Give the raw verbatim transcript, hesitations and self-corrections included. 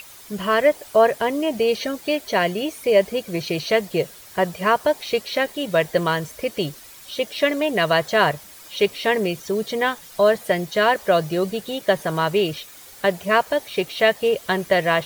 भारत और अन्य देशों के चालीस से अधिक विशेषज्ञ अध्यापक शिक्षा की वर्तमान स्थिति, शिक्षण में नवाचार, शिक्षण में सूचना और संचार प्रौद्योगिकी का समावेश, अध्यापक शिक्षा के अंतर्राष्ट्रीय